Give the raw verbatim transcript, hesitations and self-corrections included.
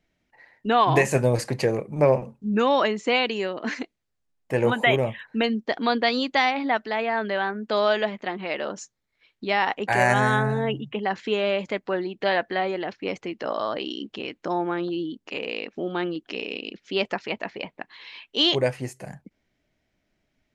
De No, eso no he escuchado. No, no, en serio. te lo Monta- juro. Menta- Montañita es la playa donde van todos los extranjeros. Ya, y que van, Ah, y que es la fiesta, el pueblito de la playa, la fiesta y todo, y que toman y que fuman y que fiesta, fiesta, fiesta. Y pura fiesta.